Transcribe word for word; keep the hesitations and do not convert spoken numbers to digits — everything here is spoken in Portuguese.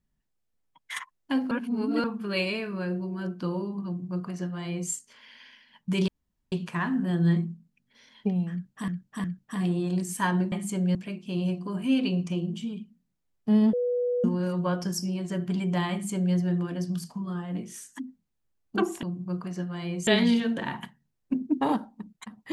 Agora, algum problema, alguma dor, alguma coisa mais delicada, né? Sim, sim, sim. Aí eles sabem mais ou menos para quem recorrer, entende? Hum, Eu boto as minhas habilidades e as minhas memórias musculares. Isso, uma coisa mais para ajudar.